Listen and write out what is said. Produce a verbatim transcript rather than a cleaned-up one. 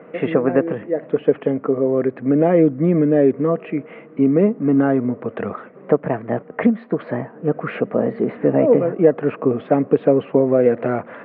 Що, що буде три? Як то Шевченко говорить, минають дні, минають ночі, і ми минаємо потрохи. To prawda. Крім Стуса, яку ще поезію співаєте? Ну, я трошки сам писав слова, я та